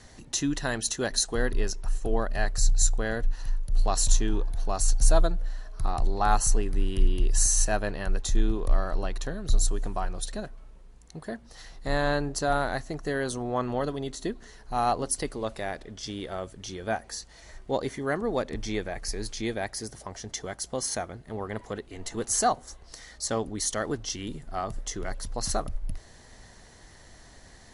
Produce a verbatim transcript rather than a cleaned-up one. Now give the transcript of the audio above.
two times two x squared is four x squared plus two plus seven. Uh, lastly, the seven and the two are like terms, and so we combine those together. Okay, and uh, I think there is one more that we need to do. Uh, let's take a look at g of g of x. Well, if you remember what g of x is, g of x is the function two x plus seven, and we're going to put it into itself. So we start with g of two x plus seven.